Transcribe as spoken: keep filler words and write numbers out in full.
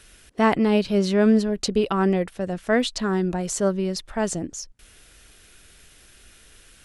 That night his rooms were to be honored for the first time by Sylvia's presence.